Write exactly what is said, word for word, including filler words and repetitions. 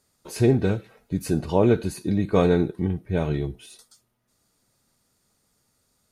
Jahrzehnte die Zentrale des illegalen Imperiums.